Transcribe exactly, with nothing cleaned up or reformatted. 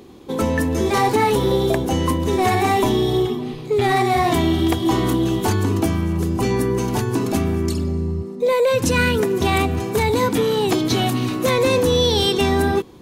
Lolo janggan, lolo birke, lolo nilu.